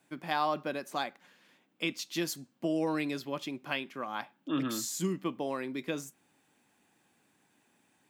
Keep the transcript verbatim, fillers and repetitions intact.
overpowered, but it's like, it's just boring as watching paint dry. Mm-hmm. Like super boring because